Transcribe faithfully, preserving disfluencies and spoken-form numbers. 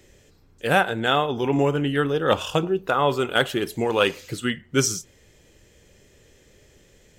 Yeah, and now a little more than a year later, a hundred thousand. Actually, it's more like because we this is